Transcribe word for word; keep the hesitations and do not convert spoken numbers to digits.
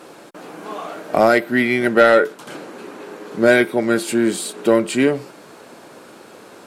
I like reading about medical mysteries, don't you?